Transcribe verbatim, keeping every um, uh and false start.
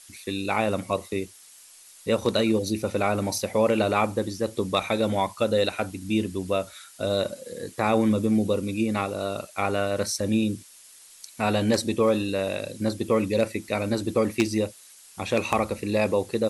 في العالم حرفيا، ياخد اي وظيفه في العالم. اصل حوار الالعاب ده بالذات تبقى حاجه معقده الى حد كبير، بيبقى آه، تعاون ما بين مبرمجين على على رسامين، على الناس بتوع ال- الناس بتوع الجرافيك، على الناس بتوع الفيزياء، عشان الحركه في اللعبه وكده.